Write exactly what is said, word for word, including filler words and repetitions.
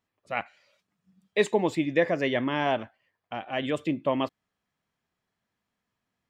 O sea, es como si dejas de llamar a, a Justin Thomas